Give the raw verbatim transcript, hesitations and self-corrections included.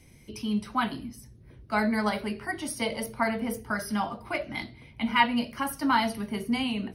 eighteen twenties. Gardner likely purchased it as part of his personal equipment, and having it customized with his name